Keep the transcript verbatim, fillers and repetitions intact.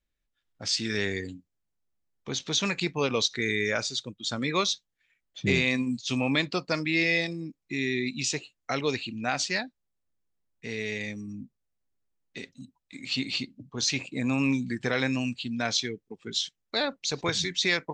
así de, pues, pues un equipo de los que haces con tus amigos. Sí. En su momento también eh, hice algo de gimnasia, eh, eh, gi- gi- pues sí, en un, literal en un gimnasio profesional, se puede decir, sí,